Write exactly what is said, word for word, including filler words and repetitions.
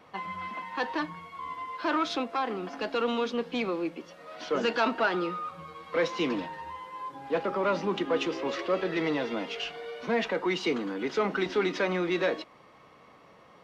А так, хорошим парнем, с которым можно пиво выпить. Соня, за компанию. Прости меня. Я только в разлуке почувствовал, что ты для меня значишь. Знаешь, как у Есенина, лицом к лицу лица не увидать.